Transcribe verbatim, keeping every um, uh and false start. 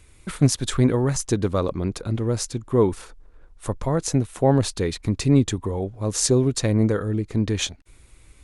difference between arrested development and arrested growth, for parts in the former state continue to grow while still retaining their early condition.